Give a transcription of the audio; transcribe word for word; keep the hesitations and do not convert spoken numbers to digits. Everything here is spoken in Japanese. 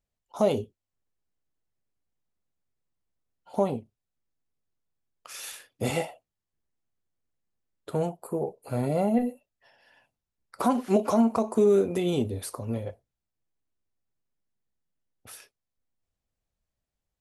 はい。はい。え、東京、えー、かん、もう感覚でいいですかね。